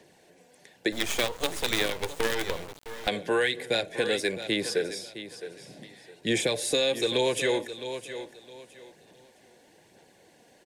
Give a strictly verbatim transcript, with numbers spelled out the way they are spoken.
But you shall utterly overthrow them, and break their pillars in pieces. You shall serve the Lord your